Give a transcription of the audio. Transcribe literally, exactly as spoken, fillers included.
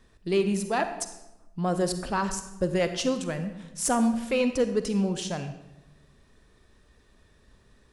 Ladies wept, mothers clasped their children, some fainted with emotion.